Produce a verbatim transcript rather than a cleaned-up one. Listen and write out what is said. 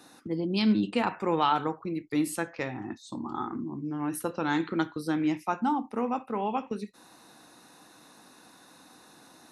delle mie amiche a provarlo, quindi pensa che insomma non non è stata neanche una cosa mia, fa: "No, prova, prova così"